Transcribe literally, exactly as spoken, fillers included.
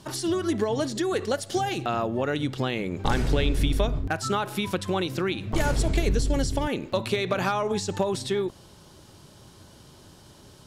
Absolutely, bro. Let's do it. Let's play. Uh, what are you playing? I'm playing FIFA? That's not FIFA twenty-three. Yeah, it's okay. This one is fine. Okay, but how are we supposed to...